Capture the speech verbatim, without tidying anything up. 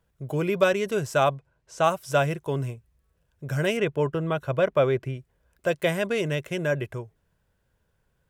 गोलीबारीअ जो हिसाबु साफ़ ज़ाहिरु कोन्हे, घणई रिपोर्टुनि मां ख़बर पवे थी त कंहिं बि इन खे न ॾिठो।